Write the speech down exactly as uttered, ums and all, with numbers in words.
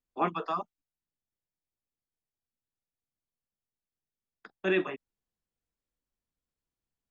और बताओ। अरे भाई,